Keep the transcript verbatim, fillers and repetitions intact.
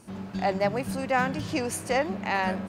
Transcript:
And then we flew down to Houston, and